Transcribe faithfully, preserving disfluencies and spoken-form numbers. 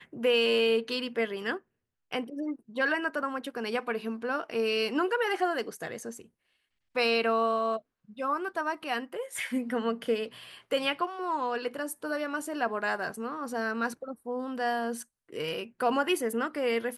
de Katy Perry, ¿no? Entonces, yo lo he notado mucho con ella, por ejemplo, eh, nunca me ha dejado de gustar, eso sí, pero yo notaba que antes como que tenía como letras todavía más elaboradas, ¿no? O sea, más profundas, eh, como dices, ¿no? Que